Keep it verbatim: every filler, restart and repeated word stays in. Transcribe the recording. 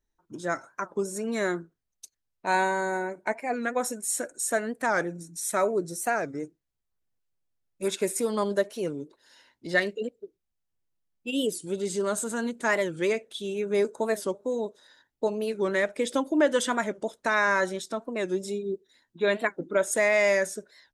Já a cozinha, a, aquele negócio de sa- sanitário, de saúde, sabe? Eu esqueci o nome daquilo. Já entendi. Isso, vigilância sanitária veio aqui, veio, conversou com, comigo, né? Porque estão com medo de eu chamar reportagem, estão com medo de, de eu entrar com o processo.